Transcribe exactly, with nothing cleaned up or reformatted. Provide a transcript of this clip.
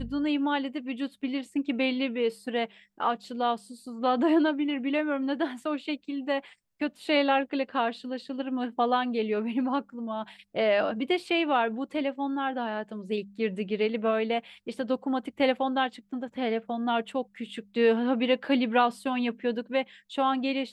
vücudunu ihmal edip vücut bilirsin ki belli bir süre açlığa, susuzluğa dayanabilir. Bilemiyorum nedense o şekilde kötü şeylerle karşılaşılır mı falan geliyor benim aklıma. Ee, bir de şey var, bu telefonlar da hayatımıza ilk girdi gireli, böyle işte dokunmatik telefonlar çıktığında telefonlar çok küçüktü. Habire kalibrasyon yapıyorduk ve şu an geliş